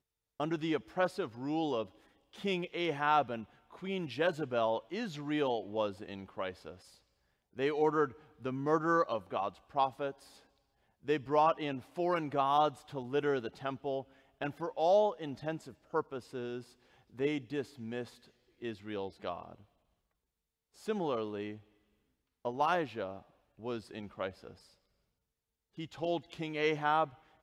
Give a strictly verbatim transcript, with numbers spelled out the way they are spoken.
Under the oppressive rule of King Ahab and Queen Jezebel, Israel was in crisis. They ordered the murder of God's prophets. They brought in foreign gods to litter the temple. And for all intensive purposes, they dismissed Israel's God. Similarly, Elijah was in crisis. He told King Ahab,